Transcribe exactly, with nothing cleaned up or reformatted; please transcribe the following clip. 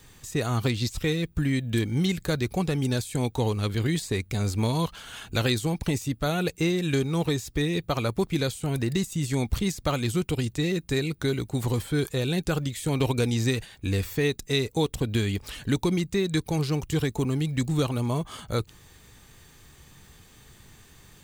C'est enregistré plus de mille cas de contamination au coronavirus et quinze morts. La raison principale est le non-respect par la population des décisions prises par les autorités telles que le couvre-feu et l'interdiction d'organiser les fêtes et autres deuils. Le comité de conjoncture économique du gouvernement euh,